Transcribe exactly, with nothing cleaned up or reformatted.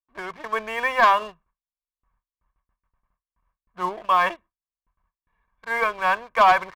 หรือพิมพ์วันนี้หรือยังรู้ไหมเรื่องนั้นกลายเป็น